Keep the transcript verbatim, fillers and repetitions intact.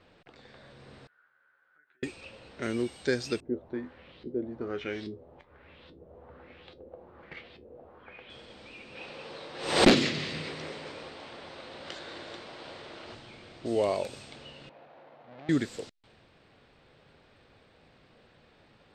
Et un autre test de pureté de l'hydrogène. Wow. Beautiful.